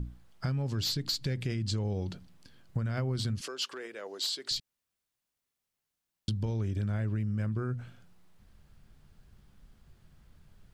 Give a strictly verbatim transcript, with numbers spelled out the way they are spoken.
I'm over six decades old. When I was in first grade, I was six years bullied, and I remember